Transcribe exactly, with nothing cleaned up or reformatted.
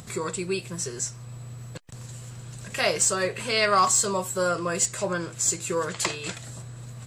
purity weaknesses. Okay, so here are some of the most common security